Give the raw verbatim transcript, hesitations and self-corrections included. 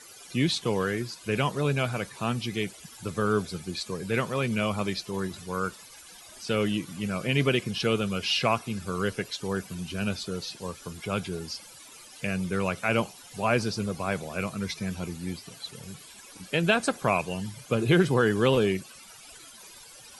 few stories. They don't really know how to conjugate the verbs of these stories. They don't really know how these stories work. So, you you know, anybody can show them a shocking, horrific story from Genesis or from Judges, and they're like, I don't, why is this in the Bible? I don't understand how to use this, right? And that's a problem, but here's where he really